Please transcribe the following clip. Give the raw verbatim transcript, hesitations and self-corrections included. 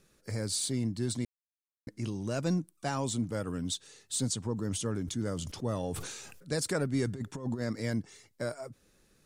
has seen Disney eleven thousand veterans since the program started in two thousand twelve. That's got to be a big program. And uh,